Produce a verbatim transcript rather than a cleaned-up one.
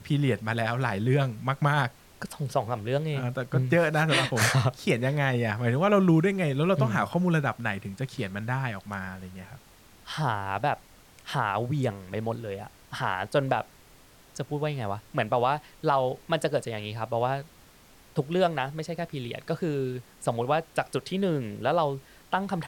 พีเรียดมาแล้วหลายเรื่องมากๆก็สองสองสามเรื่องเองแต่ก็เยอะนะสำหรับผมเขียนยังไงอ่ะหมายถึงว่าเรารู้ได้ไงแล้วเราต้องหาข้อมูลระดับไหนถึงจะเขียนมันได้ออกมาอะไรเงี้ยครับหาแบบหาเวียงไปหมดเลยอะหาจนแบบจะพูดว่ายังไงวะเหมือนแบบว่าเรามันจะเกิดจากอย่างนี้ครับเพราะว่าทุกเรื่องนะไม่ใช่แค่พีเรียดก็คือสมมุติว่าจากจุดที่หนึ่งแล้วเราตั้งคำ